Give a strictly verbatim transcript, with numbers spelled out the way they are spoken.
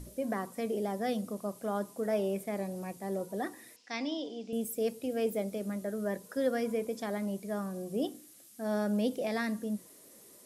చెప్పి back side ఇలాగా ఇంకొక క్లాత్ కూడా వేసారనమాట లోపల. కానీ ఇది సేఫ్టీ వైజ్ అంటే ఏమంటారు వర్క్ వైజ్ అయితే చాలా నీట్గా ఉంది. మీకు ఎలా అనిపించింది?